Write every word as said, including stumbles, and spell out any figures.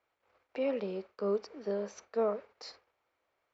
Barely got the skirt.